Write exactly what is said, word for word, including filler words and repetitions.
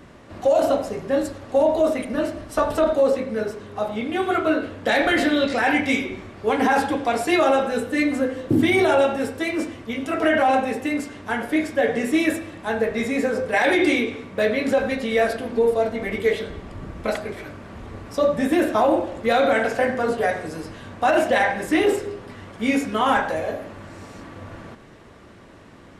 Co-subsignals, co-co-signals, sub-sub-co-signals of innumerable dimensional clarity. One has to perceive all of these things, feel all of these things, interpret all of these things, and fix the disease and the disease's gravity, by means of which he has to go for the medication prescription. So this is how we have to understand pulse diagnosis. Pulse diagnosis is not